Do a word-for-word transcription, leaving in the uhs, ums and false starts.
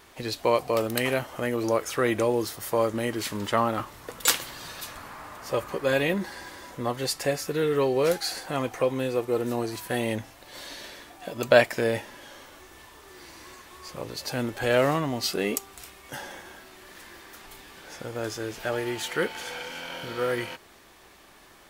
You just buy it by the metre. I think it was like three dollars for five metres from China. So I've put that in and I've just tested it, it all works. The only problem is I've got a noisy fan at the back there. So I'll just turn the power on and we'll see. So those are L E D strips. They're very